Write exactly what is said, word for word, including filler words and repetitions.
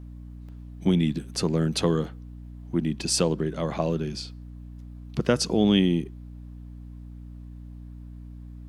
We need to learn Torah. We need to celebrate our holidays. But that's only